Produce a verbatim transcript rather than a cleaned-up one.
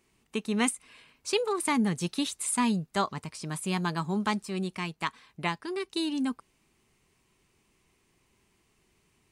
できます。辛坊さんの直筆サインと私増山が本番中に書いた落書き入りの